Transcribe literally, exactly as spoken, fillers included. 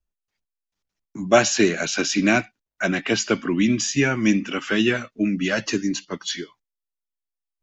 Va ser assassinat en aquesta província mentre feia un viatge d'inspecció.